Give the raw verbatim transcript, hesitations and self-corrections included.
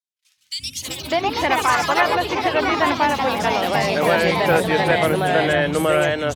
Δεν ήξερα πάρα πολλά, απλώς ήξερα ότι ήταν πάρα πολύ καλό. Εγώ ήξερα ότι ο Στέφανος ήταν νούμερο ένα